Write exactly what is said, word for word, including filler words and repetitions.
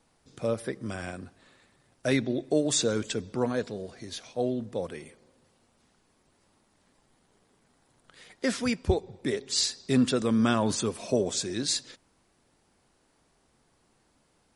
perfect man, able also to bridle his whole body. If we put bits into the mouths of horses